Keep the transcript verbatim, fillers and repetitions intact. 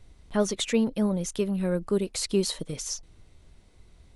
Helle's extreme illness giving her a good excuse for this.